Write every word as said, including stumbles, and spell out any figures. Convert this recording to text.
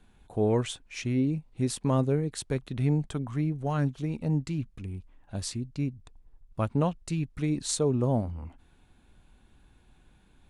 Course she, his mother, expected him to grieve wildly and deeply, as he did, but not deeply so long.